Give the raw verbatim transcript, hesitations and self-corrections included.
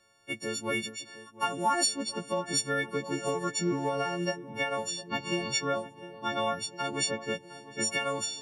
It does wait. I want to switch the focus very quickly over to uh, Ghettos. I can't drill my arms. I wish I could. Just Ghettos.